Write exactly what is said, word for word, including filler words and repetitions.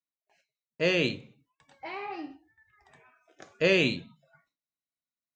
Hey, ¡Ey! hey.